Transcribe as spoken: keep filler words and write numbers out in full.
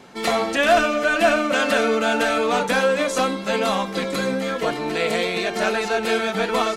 I'll tell you something awfully true. Wouldn't they, hey, I tell you the new if it was